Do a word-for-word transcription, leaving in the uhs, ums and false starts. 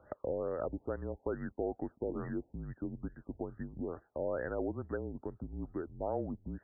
Uh, I've been planning on fight with Paul Costa in U F C, which was a bit disappointing, yeah. Uh, and I wasn't planning to continue, but now with this